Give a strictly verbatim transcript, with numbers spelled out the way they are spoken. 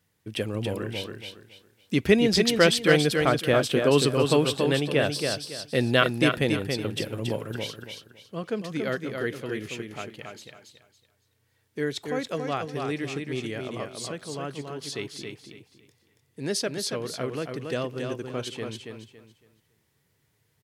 of General, General Motors. Motors. The opinions, the opinions expressed, expressed during this during podcast, podcast are those of the host and any guests, and not, and not the, opinions the opinions of General, General Motors. Motors. Welcome, Welcome to the Art, to the Art of Grateful Leadership, Leadership podcast. podcast. There is quite, quite a lot in leadership, leadership media about, about psychological, psychological safety. safety. In this episode, In this episode I would like I would to delve, like to delve into the question, question